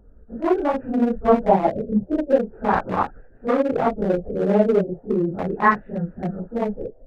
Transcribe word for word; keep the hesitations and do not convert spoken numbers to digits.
The first section is like that. It consists of trap rocks, slowly uprooted to the level of the sea by the action of central forces.